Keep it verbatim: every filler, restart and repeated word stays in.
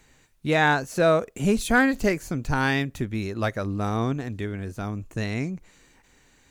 Yeah, so he's trying to take some time to be like alone and doing his own thing.